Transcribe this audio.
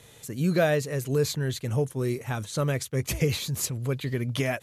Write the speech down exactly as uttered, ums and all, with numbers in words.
so that you guys as listeners can hopefully have some expectations of what you're going to get